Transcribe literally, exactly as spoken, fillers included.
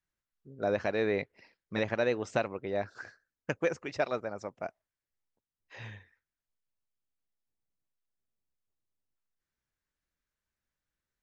La dejaré de, me dejará de gustar porque ya voy a escucharlas de la sopa.